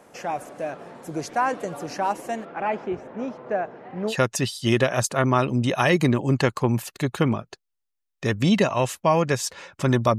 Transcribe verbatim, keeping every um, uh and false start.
Hier hat sich jeder erst einmal um die eigene Unterkunft gekümmert. Der Wiederaufbau des von den